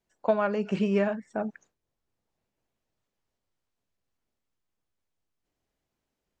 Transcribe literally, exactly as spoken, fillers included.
com alegria, sabe?